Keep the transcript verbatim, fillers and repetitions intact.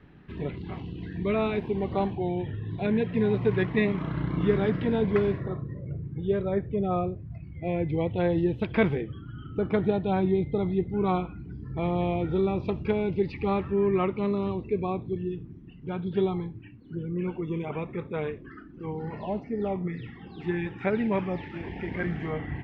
रखा। बड़ा इस मकाम को अहमियत की नज़र से देखते हैं। ये राइस कैनाल जो है, ये राइस कैनाल जो आता है ये सक्खर से सक्खर से आता है। ये इस तरफ ये पूरा ज़िला सक्खर, फिर शिकारपुर, लाड़काना, उसके बाद फिर ये जादू ज़िला में ज़मीनों को ये आबाद करता है। तो आज के ब्लॉग में ये थर्डी मोहब्बत के करीब जो है